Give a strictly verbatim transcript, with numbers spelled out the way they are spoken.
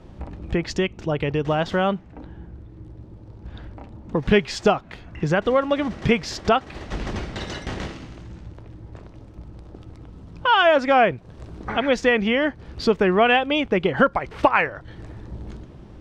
Pig sticked like I did last round. Or pig stuck. Is that the word I'm looking for? Pig stuck? Hi, how's it going? I'm gonna stand here, so if they run at me, they get hurt by fire.